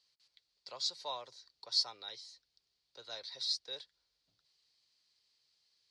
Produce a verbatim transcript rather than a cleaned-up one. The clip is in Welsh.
Dros y ffordd, gwasanaeth, byddai'r rhestr